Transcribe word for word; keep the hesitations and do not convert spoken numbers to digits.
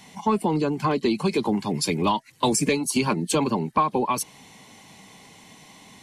開放印太地區嘅共同承諾。奧斯汀此行將會同巴布亞